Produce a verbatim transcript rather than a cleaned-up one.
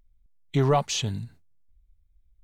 Eruption.